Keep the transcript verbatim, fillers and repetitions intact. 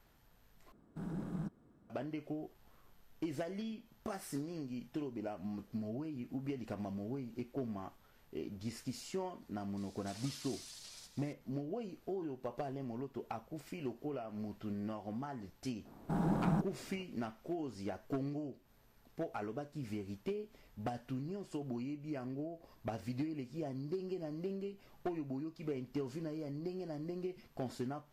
bandeko ezali passe mingi tolobela mowei ou bien likama mowei ekoma eh, discussion na monoko na biso mais mowei oyo papa Alain Moloto akufi lokola mutu normal te akufi na cause ya Congo po alobaki vérité batu nyonso boyebi yango ba video eleki ya ndenge na ndenge oyo boyoki ba interview na ya ndenge na ndenge concernant